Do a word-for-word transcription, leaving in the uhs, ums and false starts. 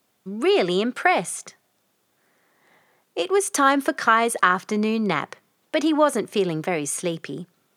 really impressed. It was time for Kai's afternoon nap, but he wasn't feeling very sleepy.